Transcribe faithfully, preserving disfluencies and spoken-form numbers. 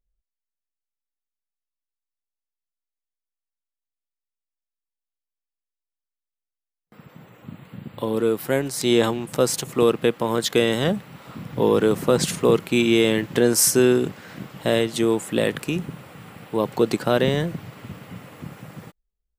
और फ्रेंड्स ये हम फर्स्ट फ्लोर पे पहुंच गए हैं और फर्स्ट फ्लोर की ये एंट्रेंस है जो फ्लैट की, वो आपको दिखा रहे हैं।